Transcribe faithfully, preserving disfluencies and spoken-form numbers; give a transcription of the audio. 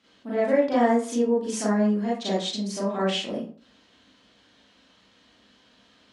Whatever it does, he will be sorry you have judged him so harshly.